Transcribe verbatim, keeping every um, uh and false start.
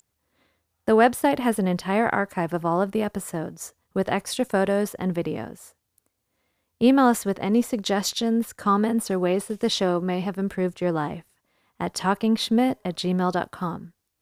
The website has an entire archive of all of the episodes, with extra photos and videos. Email us with any suggestions, comments, or ways that the show may have improved your life at talking schmidt at gmail dot com.